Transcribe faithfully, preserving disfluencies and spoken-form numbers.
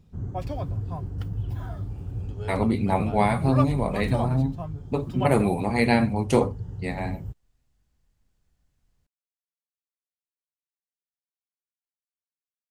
아 타고 간다. 다음. À, có bị nóng quá không ấy, bọn đấy nó lúc bắt đầu ngủ nó hay ra máu trộn. Dạ.